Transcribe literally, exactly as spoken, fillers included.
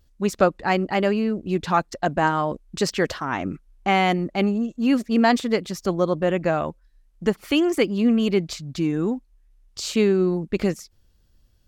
we spoke, I, I know you you talked about just your time, and and you you mentioned it just a little bit ago, the things that you needed to do to, because